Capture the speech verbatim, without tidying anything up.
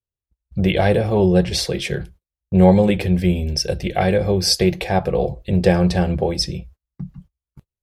The Idaho Legislature normally convenes at the Idaho State Capitol in downtown Boise.